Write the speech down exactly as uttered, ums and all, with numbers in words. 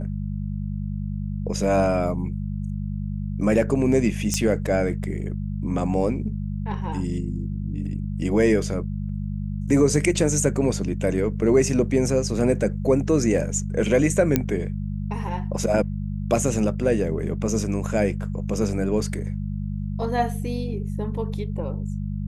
O sea, me haría como un edificio acá de que mamón Ajá. y, y, y, güey, o sea, digo, sé que Chance está como solitario, pero güey, si lo piensas, o sea, neta, ¿cuántos días? eh, Realistamente, Ajá. o sea, pasas en la playa, güey, o pasas en un hike, o pasas en el bosque. O sea, sí, son poquitos.